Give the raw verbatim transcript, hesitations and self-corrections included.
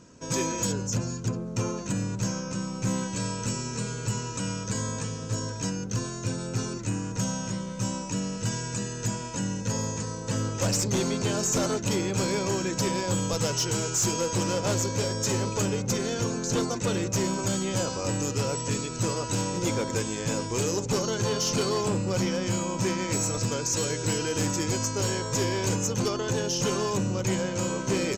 Cheers. Возьми меня за руки, мы улетим подальше отсюда, куда захотим. Полетим, к звездам полетим на небо, туда, где никто никогда не был. В городе шлюх, варья и убийц, расправь свои крылья, лети к стае птиц. В городе шлюх, варья и убийц.